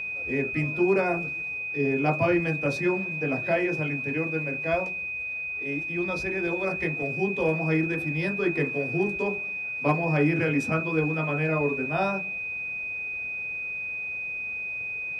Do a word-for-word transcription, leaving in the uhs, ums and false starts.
eh, pintura, eh, la pavimentación de las calles al interior del mercado eh, y una serie de obras que en conjunto vamos a ir definiendo y que en conjunto vamos a ir realizando de una manera ordenada.